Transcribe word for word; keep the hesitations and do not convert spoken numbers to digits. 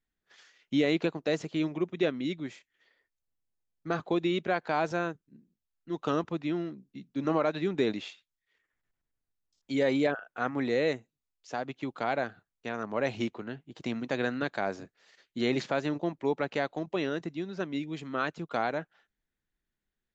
E aí o que acontece é que um grupo de amigos marcou de ir para casa no campo de um de- do namorado de um deles. E aí a, a mulher sabe que o cara que ela namora é rico, né? E que tem muita grana na casa. E aí eles fazem um complô para que a acompanhante de um dos amigos mate o cara